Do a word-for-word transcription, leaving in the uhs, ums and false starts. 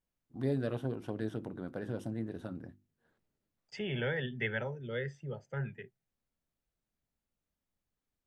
Voy a indagar sobre, sobre eso porque me parece bastante interesante. Sí, lo es, de verdad lo es y bastante.